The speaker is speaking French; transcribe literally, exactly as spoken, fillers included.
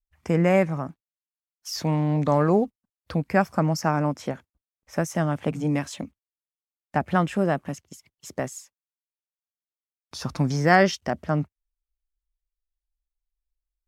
tes lèvres sont dans l'eau, ton cœur commence à ralentir. Ça, c'est un réflexe d'immersion. Tu as plein de choses après ce qui, qui se passe. Sur ton visage, tu as plein de